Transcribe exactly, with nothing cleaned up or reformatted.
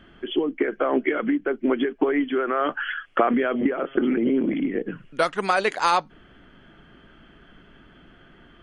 इस वक्त कहता हूं कि अभी तक मुझे कोई जो है ना कामयाबी हासिल नहीं हुई है। डॉक्टर मालिक, आप